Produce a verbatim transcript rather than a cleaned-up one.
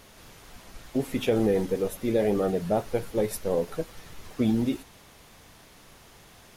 Ufficialmente lo stile rimane butterfly stroke, quindi